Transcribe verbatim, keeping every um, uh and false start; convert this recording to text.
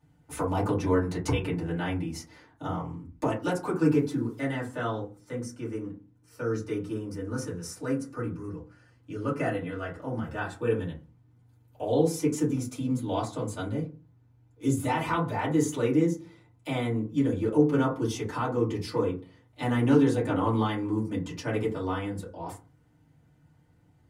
for Michael Jordan to take into the nineties. Um, but let's quickly get to N F L Thanksgiving Thursday games. And listen, the slate's pretty brutal. You look at it and you're like, oh my gosh, wait a minute. All six of these teams lost on Sunday? Is that how bad this slate is? And, you know, you open up with Chicago, Detroit. And I know there's like an online movement to try to get the Lions off